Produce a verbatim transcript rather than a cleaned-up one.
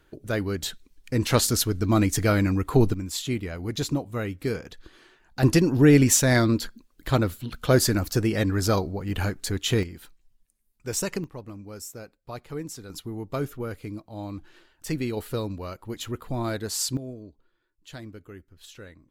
they would entrust us with the money to go in and record them in the studio were just not very good and didn't really sound kind of close enough to the end result, what you'd hoped to achieve. The second problem was that by coincidence, we were both working on T V or film work, which required a small chamber group of strings.